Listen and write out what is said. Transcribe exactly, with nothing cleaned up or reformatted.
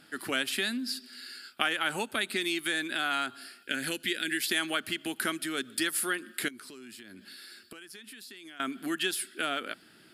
your questions. I, I hope I can even uh, uh, help you understand why people come to a different conclusion. But it's interesting. Um, we're just... Uh,